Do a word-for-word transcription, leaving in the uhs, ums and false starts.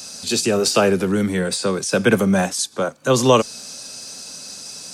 just the other side of the room here, so it's a bit of a mess, but there was a lot of